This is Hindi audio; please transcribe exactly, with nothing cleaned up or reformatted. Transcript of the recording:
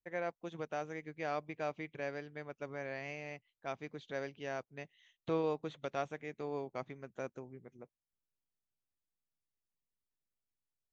अगर आप कुछ बता सके, क्योंकि आप भी काफी ट्रैवल में मतलब रहे हैं, काफी कुछ ट्रैवल किया आपने, तो कुछ बता सके तो काफी मदद होगी मतलब।